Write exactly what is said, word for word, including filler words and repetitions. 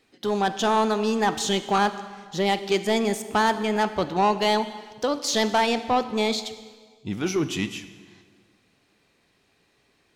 Tłumaczono mi na przykład, że jak jedzenie spadnie na podłogę, to trzeba je podnieść i wyrzucić.